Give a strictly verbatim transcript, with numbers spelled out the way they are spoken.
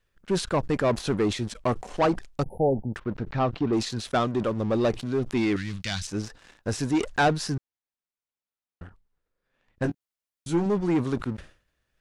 Spectroscopic observations are quite accordant with the calculations founded on the molecular theory of gases as to the absence of and presumably of liquid